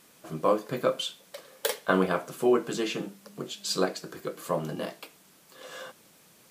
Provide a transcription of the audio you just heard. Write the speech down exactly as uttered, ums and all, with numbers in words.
from both pickups, and we have the forward position, which selects the pickup from the neck.